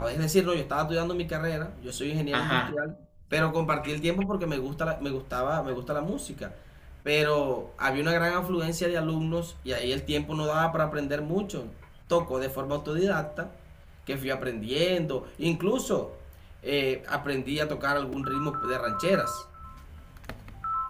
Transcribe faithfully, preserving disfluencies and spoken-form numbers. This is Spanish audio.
Es decir, no, yo estaba estudiando mi carrera, yo soy ingeniero Ajá. industrial, pero compartí el tiempo porque me gusta la, me gustaba, me gusta la música. Pero había una gran afluencia de alumnos y ahí el tiempo no daba para aprender mucho. Toco de forma autodidacta, que fui aprendiendo, incluso eh, aprendí a tocar algún ritmo de rancheras.